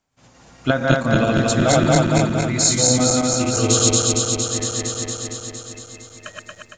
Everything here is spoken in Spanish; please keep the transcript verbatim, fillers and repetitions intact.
Planta con el rizoma, rizoma,